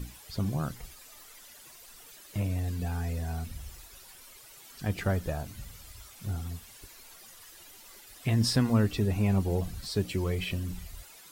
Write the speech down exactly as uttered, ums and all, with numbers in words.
some work. And I uh, I tried that. Uh, and similar to the Hannibal situation,